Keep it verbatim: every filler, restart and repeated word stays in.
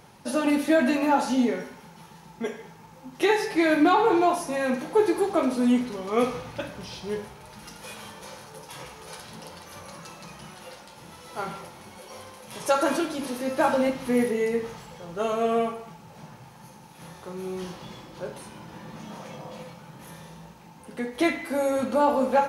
Dans les fleurs d'énergie. Mais qu'est-ce que Marvel Martien? Pourquoi tu cours comme Sonic toi hein? Pas de coucher. Ah. Il y a certains trucs qui te fait perdre des P V. Comme... En fait. Que quelques barres vertes.